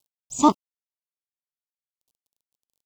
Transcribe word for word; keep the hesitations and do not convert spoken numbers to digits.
さ